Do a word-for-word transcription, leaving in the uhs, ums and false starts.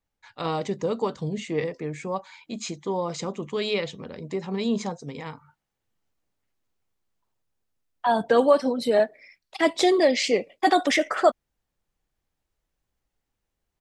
呃，就德国同学，比如说一起做小组作业什么的，你对他们的印象怎么样？呃，德国同学，他真的是，他倒不是课